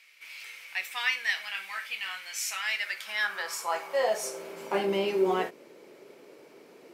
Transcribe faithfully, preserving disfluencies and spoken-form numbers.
I find that when I'm working on the side of a canvas like this, I may want